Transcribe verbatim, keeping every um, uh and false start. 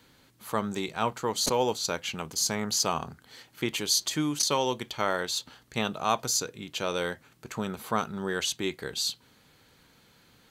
from the outro solo section of the same song. It features two solo guitars panned opposite each other between the front and rear speakers.